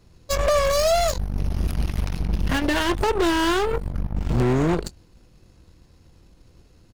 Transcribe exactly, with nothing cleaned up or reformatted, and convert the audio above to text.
Ada apa, Bang? Bu,